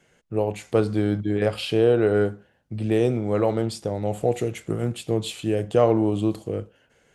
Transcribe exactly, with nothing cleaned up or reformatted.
Genre, tu passes de, de Herschel, euh, Glenn, ou alors même si t'es un enfant, tu vois, tu peux même t'identifier à Karl ou aux autres, euh,